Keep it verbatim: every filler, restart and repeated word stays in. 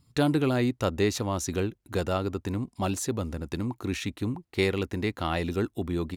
നൂറ്റാണ്ടുകളായി തദ്ദേശവാസികൾ ഗതാഗതത്തിനും മത്സ്യബന്ധനത്തിനും കൃഷിക്കും കേരളത്തിന്റെ കായലുകൾ ഉപയോഗി